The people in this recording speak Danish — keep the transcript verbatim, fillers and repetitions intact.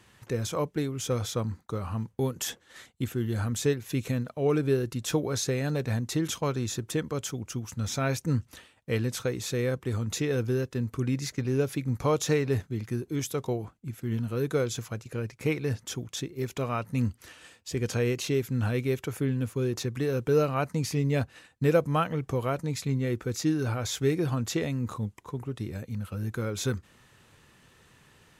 deres oplevelser, som gør ham ondt. Ifølge ham selv fik han overleveret de to af sagerne, da han tiltrådte i september to tusind og seksten. Alle tre sager blev håndteret ved, at den politiske leder fik en påtale, hvilket Østergaard ifølge en redegørelse fra de radikale tog til efterretning. Sekretariatschefen har ikke efterfølgende fået etableret bedre retningslinjer. Netop mangel på retningslinjer i partiet har svækket håndteringen, konkluderer en redegørelse.